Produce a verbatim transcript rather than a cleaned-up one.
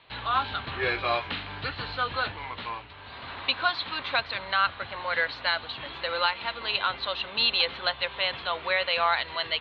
Awesome. Yeah, it's awesome. This is so good. Oh my God. Because food trucks are not brick-and-mortar establishments, they rely heavily on social media to let their fans know where they are and when they